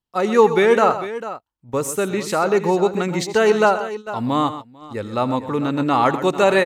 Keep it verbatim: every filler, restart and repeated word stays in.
ಅಯ್ಯೋ ಬೇಡ, ಬಸ್ಸಲ್ಲಿ ಶಾಲೆಗ್ ಹೋಗೋಕ್ ನಂಗಿಷ್ಟ ಇಲ್ಲ. ಅಮ್ಮ, ಎಲ್ಲಾ ಮಕ್ಳು ನನ್ನನ್ನ ಆಡ್ಕೋತಾರೆ.